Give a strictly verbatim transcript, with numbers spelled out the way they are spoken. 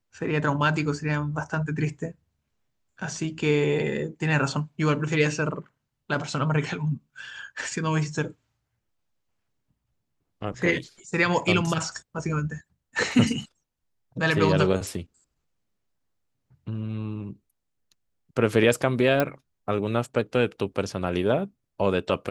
Sería traumático, sería bastante triste. Así que tienes razón. Igual preferiría ser la persona más rica del mundo, siendo muy sincero. Ok, Sí, seríamos Elon entonces, Musk, básicamente. Dale, sí, algo pregunta. así. Mm, ¿Preferías cambiar algún aspecto de tu personalidad o de tu